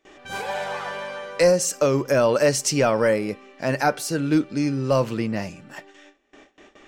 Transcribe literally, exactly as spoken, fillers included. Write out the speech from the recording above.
S O L S T R A, an absolutely lovely name.